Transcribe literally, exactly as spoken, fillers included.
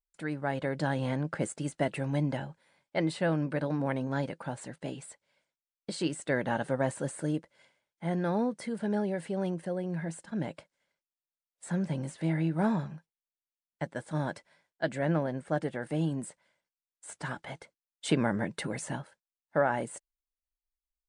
Mystery-writer Diane Christie's bedroom window and shone brittle morning light across her face. She stirred out of a restless sleep, an all too familiar feeling filling her stomach. Something is very wrong. At the thought, adrenaline flooded her veins. "Stop it," she murmured to herself, her eyes